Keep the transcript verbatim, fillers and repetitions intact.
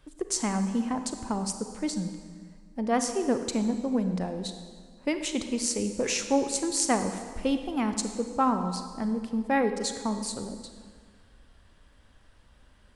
of the town he had to pass the prison, and as he looked in at the windows, whom should he see but Schwartz himself peeping out of the bars and looking very disconsolate.